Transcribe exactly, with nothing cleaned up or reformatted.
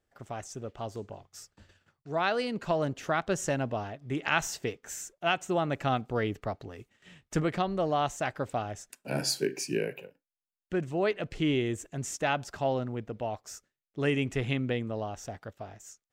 sacrifice to the puzzle box. Riley and Colin trap a Cenobite, the Asphyx. That's the one that can't breathe properly, to become the last sacrifice. Asphyx, yeah, okay. But Voight appears and stabs Colin with the box, leading to him being the last sacrifice.